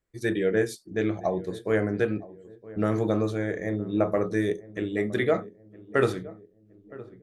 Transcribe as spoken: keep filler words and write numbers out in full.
exteriores de los autos. Obviamente n- no enfocándose en la parte eléctrica, pero sí.